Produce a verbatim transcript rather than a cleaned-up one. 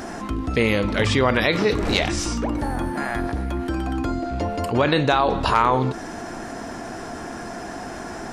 Bam. Are you on an exit? Yes. When in doubt, pound.